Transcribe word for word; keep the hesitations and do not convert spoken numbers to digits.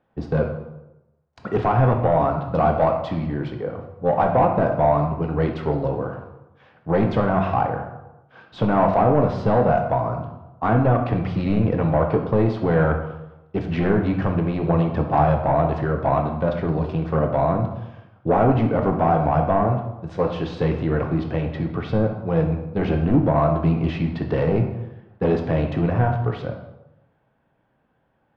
is that if I have a bond that I bought two years ago, well, I bought that bond when rates were lower. Rates are now higher. So now if I want to sell that bond, I'm now competing in a marketplace where if, Jared, you come to me wanting to buy a bond, if you're a bond investor looking for a bond, why would you ever buy my bond? It's, let's just say, theoretically is paying two percent when there's a new bond being issued today that is paying two point five percent.